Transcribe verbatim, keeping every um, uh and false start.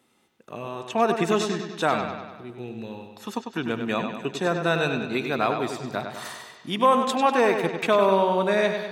어, 청와대 비서실장 그리고 뭐 수석들 몇 명 교체한다는 얘기가 나오고 있습니다. 이번 청와대 개편에